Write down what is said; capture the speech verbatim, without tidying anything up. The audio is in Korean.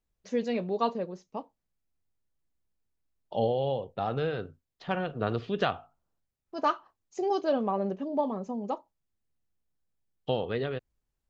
둘 중에 뭐가 되고 싶어? 어, 나는 차라리, 나는 후자. 후자? 친구들은 많은데 평범한 성적? 어, 왜냐면